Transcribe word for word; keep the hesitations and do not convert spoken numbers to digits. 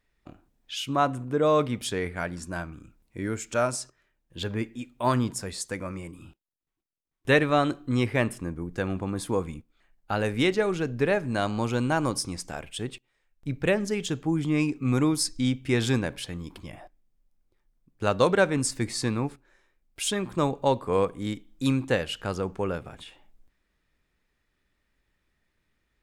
Szmat drogi przejechali z nami. Już czas, żeby i oni coś z tego mieli. Derwan niechętny był temu pomysłowi, ale wiedział, że drewna może na noc nie starczyć i prędzej czy później mróz i pierzynę przeniknie. Dla dobra więc swych synów przymknął oko i im też kazał polewać.